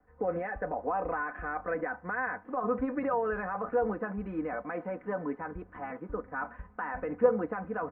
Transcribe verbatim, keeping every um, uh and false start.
ตัวนี้จะบอกว่าราคาประหยัดมากบอกทุกคลิปวิดีโอเลยนะครับว่าเครื่องมือช่างที่ดีเนี่ยไม่ใช่เครื่องมือช่างที่แพงที่สุดครับแต่เป็นเครื่องมือช่างที่เรา